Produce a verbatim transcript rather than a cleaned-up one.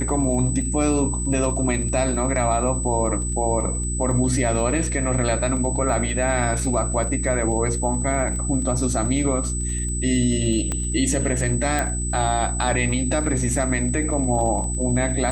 como un tipo de, doc- de documental, ¿no? Grabado por, por, por buceadores que nos relatan un poco la vida subacuática de Bob Esponja junto a sus amigos. Y, y se presenta a Arenita precisamente como una clase